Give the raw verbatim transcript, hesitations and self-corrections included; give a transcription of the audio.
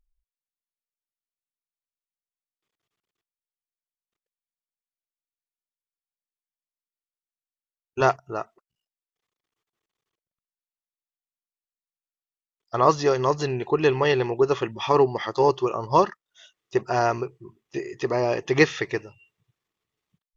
لا لا، انا قصدي انا قصدي ان كل الميه اللي موجوده في البحار والمحيطات والانهار تبقى م- ت- تبقى تجف كده.